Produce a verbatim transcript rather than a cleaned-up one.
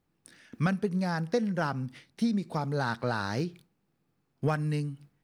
มันเป็นงานเต้นรำที่มีความหลากหลายวันหนึ่ง